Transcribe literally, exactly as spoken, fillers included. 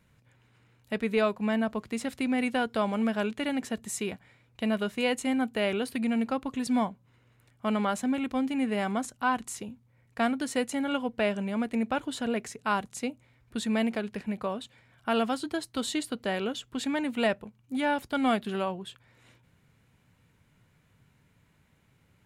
Επιδιώκουμε να αποκτήσει αυτή η μερίδα ατόμων μεγαλύτερη ανεξαρτησία και να δοθεί έτσι ένα τέλος στον κοινωνικό αποκλεισμό. Ονομάσαμε λοιπόν την ιδέα μας Artsy, κάνοντας έτσι ένα λογοπαίγνιο με την υπάρχουσα λέξη Artsy, που σημαίνει καλλιτεχνικός, αλλά βάζοντας το «σι» στο τέλος, που σημαίνει βλέπω, για αυτονόητους λόγους.